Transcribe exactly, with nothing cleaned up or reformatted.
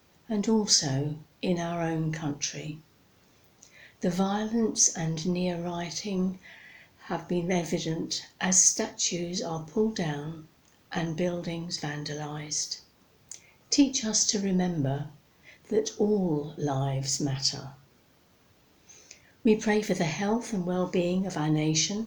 and also in our own country. The violence and near rioting have been evident as statues are pulled down and buildings vandalised. Teach us to remember that all lives matter. We pray for the health and well-being of our nation